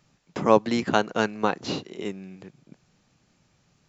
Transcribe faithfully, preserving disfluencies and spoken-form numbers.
probably can't earn much in